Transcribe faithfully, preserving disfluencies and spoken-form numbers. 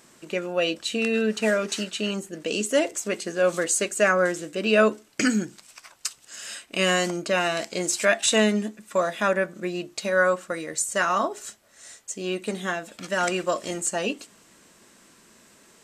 I give away two Tarot Teachings, the Basics, which is over six hours of video and uh, instruction for how to read tarot for yourself, so you can have valuable insight.